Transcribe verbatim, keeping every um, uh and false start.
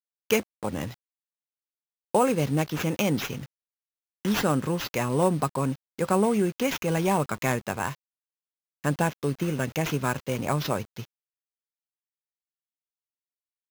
Kepponen. Oliver näki sen ensin. Ison ruskean lompakon, joka lojui keskellä jalkakäytävää. Hän tarttui Tildan käsivarteen ja osoitti.